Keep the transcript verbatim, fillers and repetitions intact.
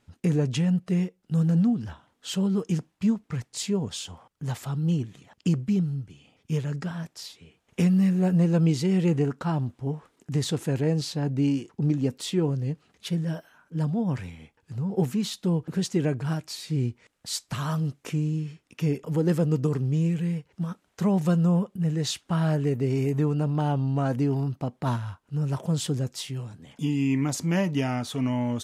e la gente non ha nulla, solo il più prezioso, la famiglia, i bimbi, i ragazzi. E nella, nella miseria del campo, di sofferenza, di umiliazione, c'è la, l'amore. No? Ho visto questi ragazzi stanchi che volevano dormire, ma trovano nelle spalle di, di una mamma, di un papà, no? La consolazione. I mass media sono